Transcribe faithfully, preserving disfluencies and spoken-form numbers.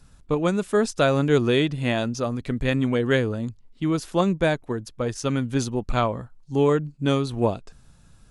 But when the first islander laid hands on the companionway railing, he was flung backwards by some invisible power, Lord knows what.